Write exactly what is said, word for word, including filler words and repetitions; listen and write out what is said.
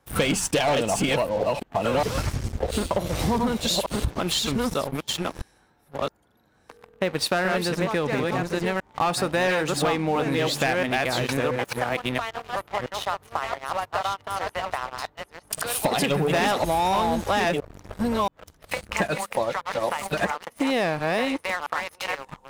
face down in a puddle. I don't know. Just punch himself. No. What? Hey, but Spider-Man doesn't kill people. Never... Also, there's way more than just that many guys there. You know. Finally. That long left. That's fucked up. Yeah, right?